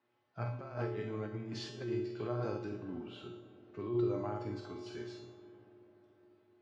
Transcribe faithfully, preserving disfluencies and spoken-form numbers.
Appare in una miniserie intitolata "The Blues", prodotta da Martin Scorsese.